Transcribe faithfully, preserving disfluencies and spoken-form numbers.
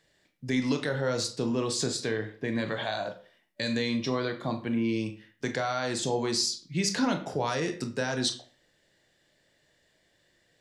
they look at her as the little sister they never had, and they enjoy their company. The guy is always, he's kind of quiet. The dad is